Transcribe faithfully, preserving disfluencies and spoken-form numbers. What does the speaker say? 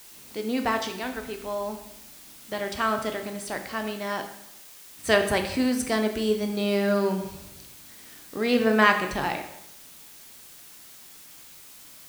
the new batch of younger people that are talented are going to start coming up. So it's like, who's going to be the new Reba McEntire?